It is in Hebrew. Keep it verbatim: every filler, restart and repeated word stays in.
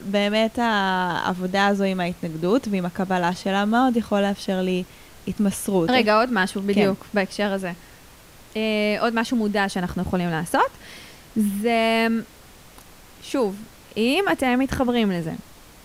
באמת העבודה הזו עם ההתנגדות ועם הקבלה שלה מאוד יכול לאפשר לי התמסרות. רגע, עוד משהו בדיוק כן. בהקשר הזה. אה, עוד משהו מודע שאנחנו יכולים לעשות. זה, שוב, אם אתם מתחברים לזה,